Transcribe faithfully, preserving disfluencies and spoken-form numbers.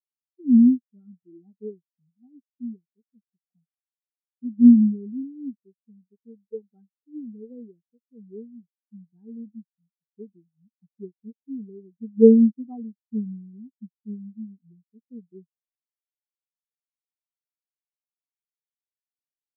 ní ètò ààbò lábẹ́ òfin láìsí àkókò kankan. Ìgbìmọ̀ ló ní ìgbésí ayé tó dọ́gba sí ìlọ́wọ́ ìyàsọ́tọ̀ lórí ìbálòdì sí ìkéde yìí àti ẹ̀tọ́ sí ìlọ́wọ́ gbogbo ohun tó bá lè ti ènìyàn láti ṣe irú ìyàsọ́tọ̀ bẹ́ẹ̀.